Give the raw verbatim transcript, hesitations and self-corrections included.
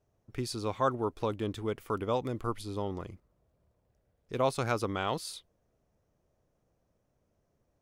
pieces of hardware plugged into it for development purposes only. It also has a mouse,